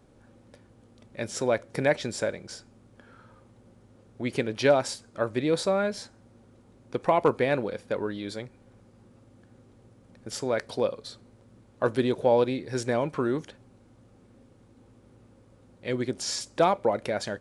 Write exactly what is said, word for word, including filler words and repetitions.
and select connection settings. We can adjust our video size, the proper bandwidth that we're using, and select close. Our video quality has now improved, and we can stop broadcasting our